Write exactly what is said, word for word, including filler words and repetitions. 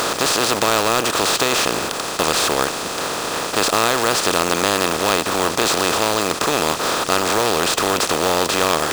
This is a biological station, of a sort. His eye rested on the men in white who were busily hauling the puma on rollers towards the walled yard.